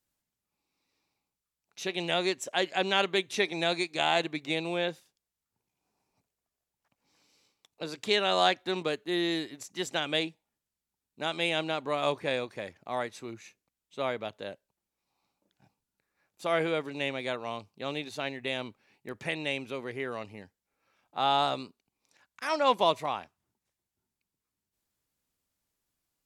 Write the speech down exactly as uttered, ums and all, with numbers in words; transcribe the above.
Chicken nuggets, I, I'm not a big chicken nugget guy to begin with. As a kid, I liked them, but it's just not me. Not me, I'm not bro. Okay, okay. All right, swoosh. Sorry about that. Sorry, whoever's name I got it wrong. Y'all need to sign your damn, your pen names over here on here. Um, I don't know if I'll try.